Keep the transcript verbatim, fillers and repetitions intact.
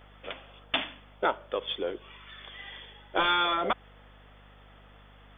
Nou, dat is leuk. Uh,